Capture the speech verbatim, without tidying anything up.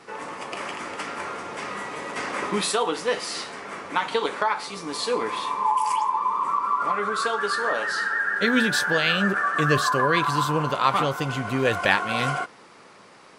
Whose cell was this? Not Killer Croc, he's in the sewers. I wonder whose cell this was. It was explained in the story, because this is one of the optional huh. things you do as Batman.